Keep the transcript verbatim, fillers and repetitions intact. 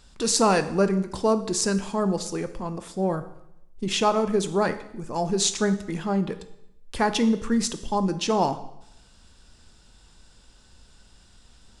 Decide, letting the club descend harmlessly upon the floor. He shot out his right, with all his strength behind it, catching the priest upon the jaw.